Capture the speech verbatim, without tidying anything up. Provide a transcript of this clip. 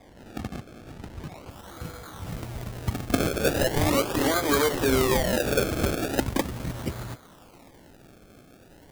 We're up to